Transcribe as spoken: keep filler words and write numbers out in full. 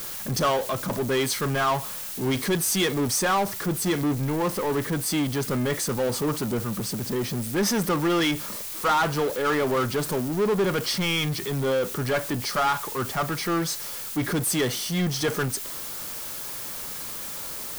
until a couple days from now. We could see it move south, could see it move north, or we could see just a mix of all sorts of different precipitations. This is the really fragile area where just a little bit of a change in the projected track or temperatures, we could see a huge difference.